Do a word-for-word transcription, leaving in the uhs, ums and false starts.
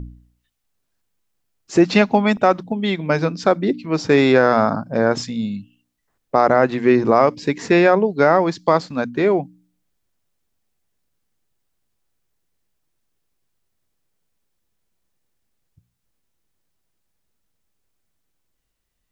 Você tinha comentado comigo, mas eu não sabia que você ia, é, assim, parar de vez lá. Eu pensei que você ia alugar, o espaço não é teu?